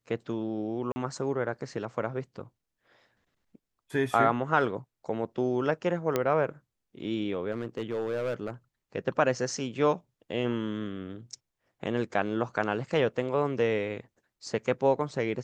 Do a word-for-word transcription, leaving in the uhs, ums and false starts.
que tú lo más seguro era que si la fueras visto. Sí, sí. Hagamos algo, como tú la quieres volver a ver, y obviamente yo voy a verla, ¿qué te parece si yo en, en el can- los canales que yo tengo donde sé que puedo conseguir